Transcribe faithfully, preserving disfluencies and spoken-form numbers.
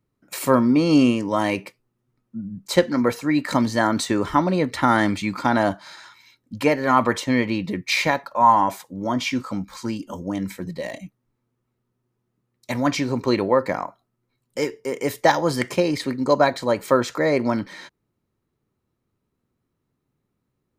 For me, like, tip number three comes down to how many of times you kind of get an opportunity to check off once you complete a win for the day. And once you complete a workout. If, if that was the case, we can go back to like first grade when